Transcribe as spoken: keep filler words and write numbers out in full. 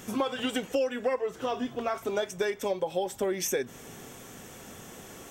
His mother using forty rubbers. Called Equinox the next day, told him the whole story. He said,